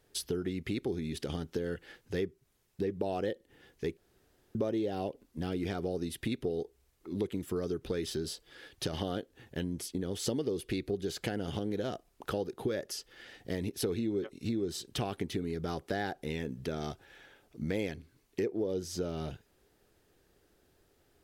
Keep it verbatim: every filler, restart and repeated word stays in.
thirty people who used to hunt there. They they bought it. They buddy out. Now you have all these people looking for other places to hunt, and you know, some of those people just kind of hung it up, called it quits. And so he was he was talking to me about that, and uh, man, it was uh,